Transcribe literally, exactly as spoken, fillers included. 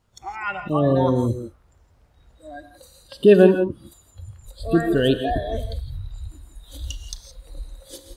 Ah, that's oh. Right. It's given. It's good three.